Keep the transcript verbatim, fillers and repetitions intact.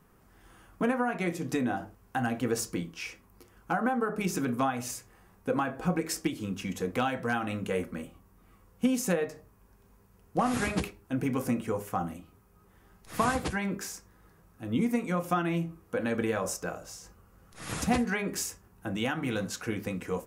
Whenever I go to dinner and I give a speech, I remember a piece of advice that my public speaking tutor, Guy Browning, gave me. He said, one drink and people think you're funny. Five drinks and you think you're funny, but nobody else does. Ten drinks and the ambulance crew think you're